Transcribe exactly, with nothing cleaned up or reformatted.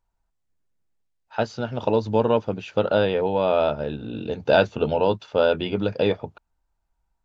حاسس ان احنا خلاص بره، فمش فارقه، هو ال... انت قاعد في الامارات فبيجيب لك اي حكم.